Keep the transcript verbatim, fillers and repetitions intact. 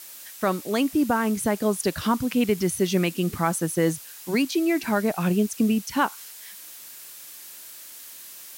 From lengthy buying cycles to complicated decision-making processes, reaching your target audience can be tough.